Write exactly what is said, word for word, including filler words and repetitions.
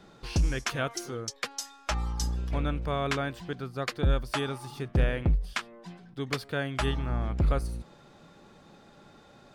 Eine Kerze. Und ein paar Lines später sagte er, was jeder sich hier denkt. Du bist kein Gegner, krass.